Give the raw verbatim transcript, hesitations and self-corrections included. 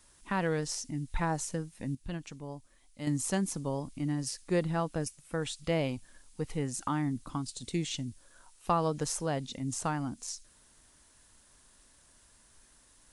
Hatteras, impassive, impenetrable, insensible, in as good health as the first day, with his iron constitution, followed the sledge in silence.